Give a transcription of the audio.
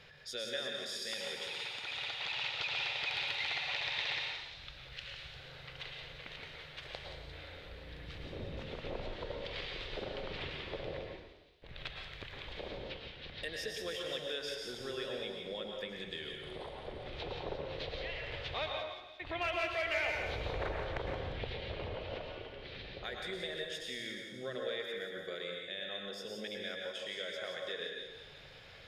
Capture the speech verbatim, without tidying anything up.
So now I'm just sandwiching. In a situation like this, there's really only one thing to do. I'm f***ing for my life right now! I do manage to run away from everybody, and on this little mini-map I'll show you guys how I did it.